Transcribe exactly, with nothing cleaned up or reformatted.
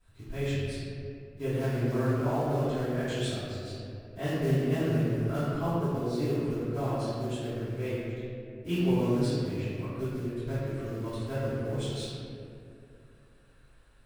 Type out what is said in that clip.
occupations, yet having burned all military exercises, and being animated with unconquerable zeal for the cause in which they were engaged, equal on this occasion what could be expected from the most veteran forces.